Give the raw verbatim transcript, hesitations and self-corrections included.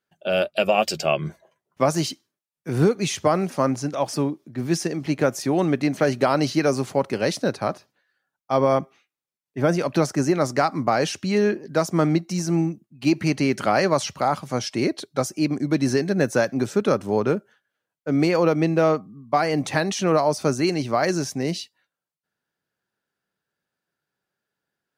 äh, erwartet haben. Was ich wirklich spannend fand, sind auch so gewisse Implikationen, mit denen vielleicht gar nicht jeder sofort gerechnet hat. Aber ich weiß nicht, ob du das gesehen hast, es gab ein Beispiel, dass man mit diesem G P T drei, was Sprache versteht, das eben über diese Internetseiten gefüttert wurde, mehr oder minder by intention oder aus Versehen, ich weiß es nicht,